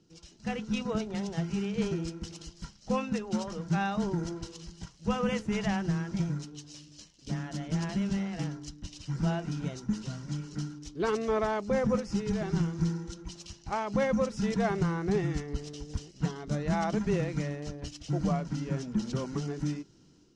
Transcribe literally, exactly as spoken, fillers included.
Karikibo nyangazire kombi woro kao gwawre sera nane yara yare mera babi yandi lanara bebur sira nane a bebur sira nane yara yare bege gwabi yandi do mangazi